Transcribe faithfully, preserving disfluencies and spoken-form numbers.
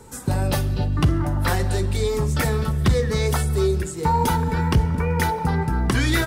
Fight against them Philistines, yeah.